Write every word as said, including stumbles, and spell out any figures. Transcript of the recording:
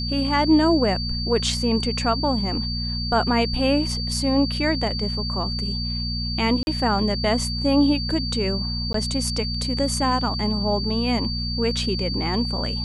He had no whip, which seemed to trouble him, but my pace soon cured that difficulty, and he found the best thing he could do was to stick to the saddle and hold me in, which he did manfully.